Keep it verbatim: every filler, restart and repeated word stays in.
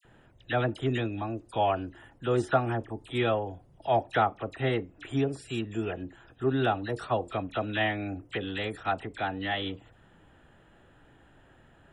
และวันที่หนึ่งมังกรโดยสั่งให้ผู้เกี่ยวออกจากประเทศเพียงสี่เดือนรุ่นหลังได้เข้ากำตำแหน่งเป็นเลขาธิการใหญ่